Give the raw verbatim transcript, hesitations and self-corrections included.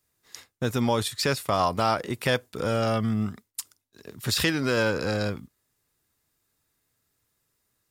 met een mooi succesverhaal. Nou, ik heb um, verschillende uh,